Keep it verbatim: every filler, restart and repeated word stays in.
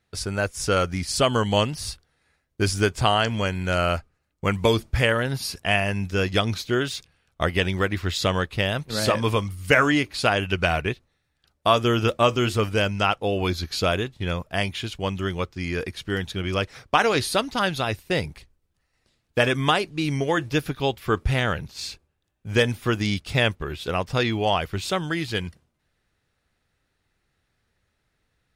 And that's uh, the summer months. This is a time when uh, when both parents and uh, youngsters are getting ready for summer camp. Right. Some of them very excited about it. Other the others of them not always excited, you know, anxious, wondering what the uh, experience is going to be like. By the way, sometimes I think that it might be more difficult for parents than for the campers, and I'll tell you why. For some reason,